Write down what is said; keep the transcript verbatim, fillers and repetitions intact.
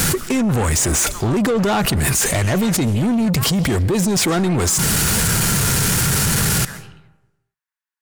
invoices, legal documents, and everything you need to keep your business running with